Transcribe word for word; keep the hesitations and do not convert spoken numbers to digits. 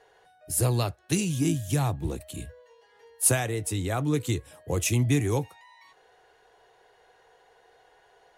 золотые яблоки. Царь эти яблоки очень берег.